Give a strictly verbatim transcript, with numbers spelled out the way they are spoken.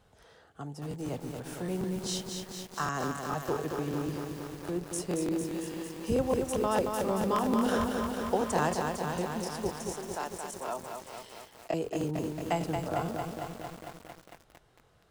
I'm doing the Edinburgh Fringe, and I thought it would be good to hear what it's like for a mum or dad, I hope you talk to some dads as well, in Edinburgh.